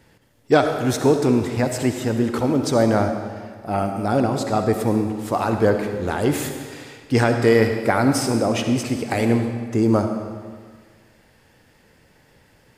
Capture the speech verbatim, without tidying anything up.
Ja, grüß Gott und herzlich willkommen zu einer äh, neuen Ausgabe von Vorarlberg Live, die heute ganz und ausschließlich einem Thema